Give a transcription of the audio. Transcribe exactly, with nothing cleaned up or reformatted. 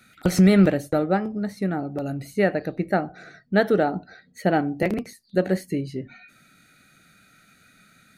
Els membres del Banc Nacional Valencià de Capital Natural seran tècnics de prestigi.